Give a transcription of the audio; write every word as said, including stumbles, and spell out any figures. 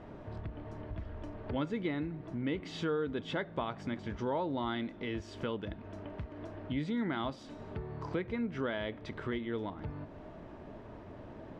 Once again, make sure the checkbox next to draw a line is filled in. Using your mouse, click and drag to create your line.